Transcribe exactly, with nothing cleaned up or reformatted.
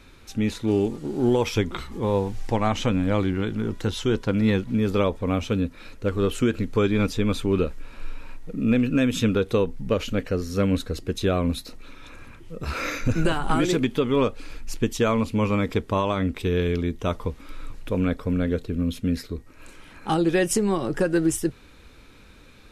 smislu lošeg o, ponašanja, jeli, te sujeta nije, nije zdravo ponašanje, tako da sujetnih pojedinaca ima svuda. Ne, ne mislim da je to baš neka zemunska specijalnost. Da, ali... Više bi to bilo specijalnost možda neke Palanke ili tako u tom nekom negativnom smislu. Ali recimo kada biste